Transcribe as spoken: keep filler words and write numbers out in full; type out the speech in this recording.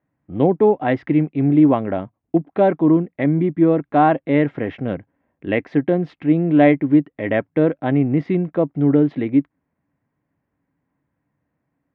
Noto ice cream इमली वांगडा, उपकार करून Ambi Pur car air freshener, लॅक्सटन string light with adapter आनी निसिन कप नूडल्स लेगीत